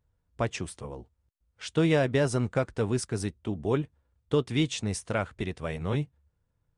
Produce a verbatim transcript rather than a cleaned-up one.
почувствовал, что я обязан как-то высказать ту боль, тот вечный страх перед войной,